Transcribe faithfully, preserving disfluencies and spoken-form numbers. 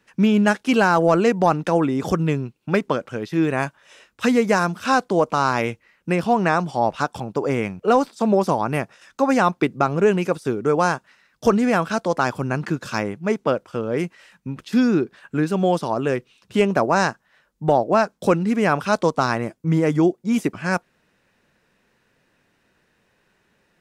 มีนักกีฬาวอลเลย์บอลเกาหลีคนหนึ่งไม่เปิดเผยชื่อนะพยายามฆ่าตัวตายในห้องน้ำหอพักของตัวเองแล้วสโมสรเนี่ยก็พยายามปิดบังเรื่องนี้กับสื่อด้วยว่าคนที่พยายามฆ่าตัวตายคนนั้นคือใครไม่เปิดเผยชื่อหรือสโมสรเลยเพียงแต่ว่าบอกว่าคนที่พยายามฆ่าตัวตายเนี่ยมีอายุยี่สิบห้า